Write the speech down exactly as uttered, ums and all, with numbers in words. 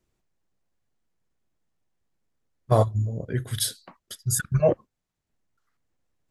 Ah, bon, écoute, sincèrement,